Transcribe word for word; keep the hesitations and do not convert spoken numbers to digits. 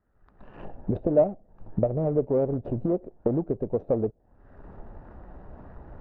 Bestela, barnealdeko herri txikiek ez lukete kostalderik.